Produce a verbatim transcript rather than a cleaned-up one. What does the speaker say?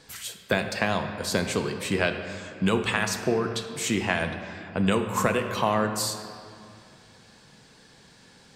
that town, essentially. She had no passport. She had uh, no credit cards.